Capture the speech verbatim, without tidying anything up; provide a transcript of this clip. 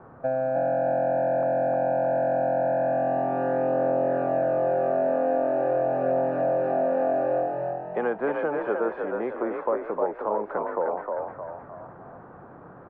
In addition to this uniquely flexible tone control,